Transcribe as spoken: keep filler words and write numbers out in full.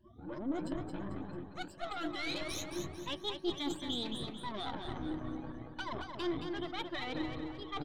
What's going on, Dave? I think he just means hello. Oh, and for the record, he had